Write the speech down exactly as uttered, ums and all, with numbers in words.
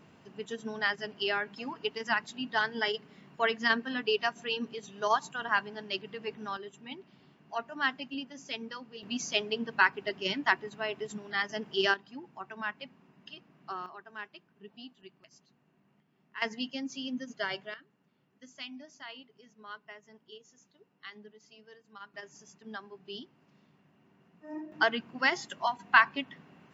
which is known as an A R Q. It is actually done like, for example, a data frame is lost or having a negative acknowledgement. Automatically the sender will be sending the packet again. That is why it is known as an A R Q, automatic, uh, automatic repeat request. As we can see in this diagram, the sender side is marked as an A system and the receiver is marked as system number B. A request of packet